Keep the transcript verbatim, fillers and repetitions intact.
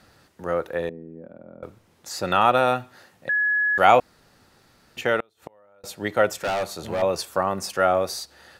wrote a uh, sonata, a Strauss concertos for us, Richard Strauss as well as Franz Strauss.